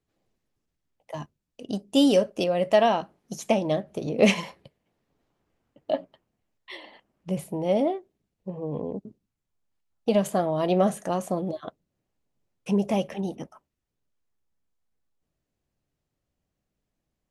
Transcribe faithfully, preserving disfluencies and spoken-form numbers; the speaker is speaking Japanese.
が行っていいよって言われたら行きたいなっていうですね。うん。ヒロさんはありますか、そんな行ってみたい国とか？